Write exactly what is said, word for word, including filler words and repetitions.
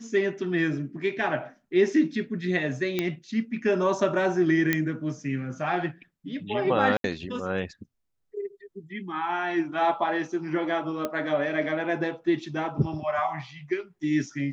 cento mesmo, porque, cara, esse tipo de resenha é típica nossa brasileira ainda por cima, sabe? E, pô, demais, demais. Demais, lá aparecendo jogador lá pra galera, a galera deve ter te dado uma moral gigantesca, hein?